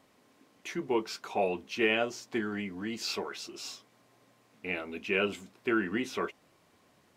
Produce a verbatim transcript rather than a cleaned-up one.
two books called Jazz Theory Resources. And the Jazz Theory Resource